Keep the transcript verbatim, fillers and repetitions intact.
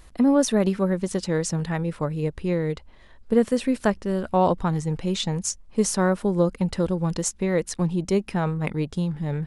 Emma was ready for her visitor some time before he appeared, but if this reflected at all upon his impatience, his sorrowful look and total want of spirits when he did come might redeem him.